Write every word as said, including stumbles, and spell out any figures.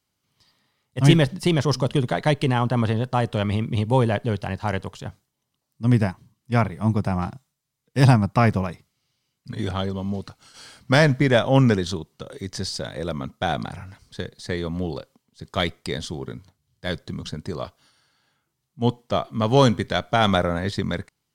Et no siinä, siinä mielessä uskon, että kyllä kaikki nämä on tämmöisiä taitoja, mihin, mihin voi löytää niitä harjoituksia. No mitä, Jari, onko tämä elämän taitolaji? Ihan ilman muuta. Mä en pidä onnellisuutta itsessään elämän päämääränä. Se, se ei ole mulle se kaikkein suurin täyttymyksen tila. Mutta mä voin pitää päämääränä esimerkiksi